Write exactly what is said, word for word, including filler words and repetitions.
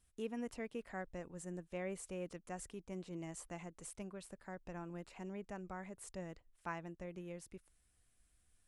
Even the turkey carpet was in the very stage of dusky dinginess that had distinguished the carpet on which Henry Dunbar had stood five and thirty years before.